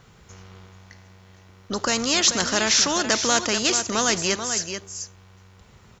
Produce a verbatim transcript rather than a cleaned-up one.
ну конечно хорошо доплата есть молодец